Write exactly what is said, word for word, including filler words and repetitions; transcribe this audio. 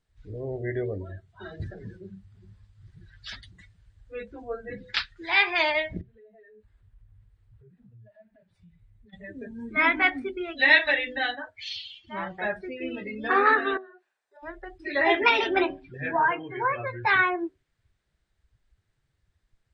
वो वीडियो बन रहा है। तू बोल दे लहर लहर पेप्सी पिएगी। लहर मरिंडा ना, पेप्सी मरिंडा। लहर पेप्सी। एक मिनट एक minute. What was the time?